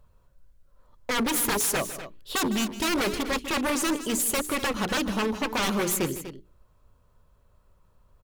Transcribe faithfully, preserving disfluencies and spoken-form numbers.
অবিশ্বাস্য! সেই বিত্তীয় নথিপত্ৰবোৰ যেন ইচ্ছাকৃতভাৱে ধ্বংস কৰা হৈছিল।